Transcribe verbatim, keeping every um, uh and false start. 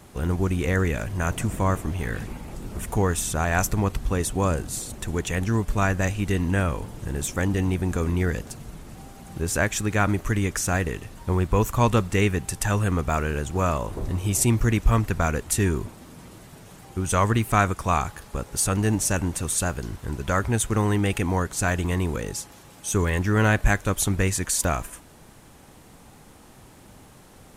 in a woody area not too far from here. Of course, I asked him what the place was, to which Andrew replied that he didn't know, and his friend didn't even go near it. This actually got me pretty excited, and we both called up David to tell him about it as well, and he seemed pretty pumped about it too. It was already five o'clock, but the sun didn't set until seven, and the darkness would only make it more exciting anyways, so Andrew and I packed up some basic stuff.